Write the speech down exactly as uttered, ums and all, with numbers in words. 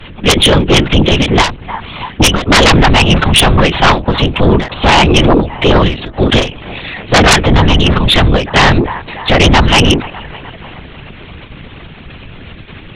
Viện trưởng Viện Kinh tế Việt Nam, Nghị quyết mười lăm năm hai nghìn không trăm mười sáu của Chính phủ đặt ra những mục tiêu cụ thể giai đoạn từ năm hai nghìn không trăm mười tám cho đến năm hai nghìn